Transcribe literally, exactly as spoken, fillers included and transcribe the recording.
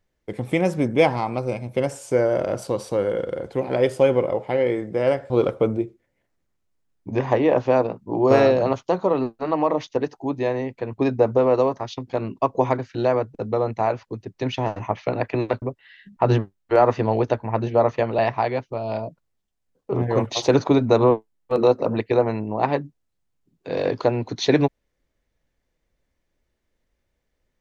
كان في ناس بتبيعها عامة، يعني كان في ناس آه، ص... ص... تروح على أي سايبر أو حاجة يديها لك تاخد الأكواد دي. دي حقيقة فعلا. ف وانا افتكر ان انا مرة اشتريت كود، يعني كان كود الدبابة دوت، عشان كان اقوى حاجة في اللعبة الدبابة. انت عارف كنت بتمشي حرفيا اكنك ب- محدش بيعرف يموتك ومحدش بيعرف يعمل اي حاجة. أيوه فكنت حصل. اشتريت كود الدبابة دوت قبل كده من واحد. آه، كان كنت شاريه